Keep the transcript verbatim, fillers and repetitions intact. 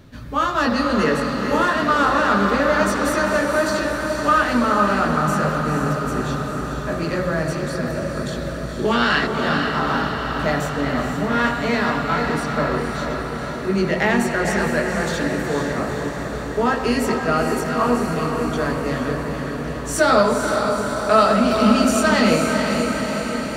Why am I doing this? Why am I allowing? Have you ever asked yourself that question? Why am I allowing myself to be in this position? Have you ever asked yourself that question? Why am I cast down? Why am I discouraged? We need to ask ourselves that question before God. What is it, God, that's causing me to be dragged down? So, uh, he, he's saying,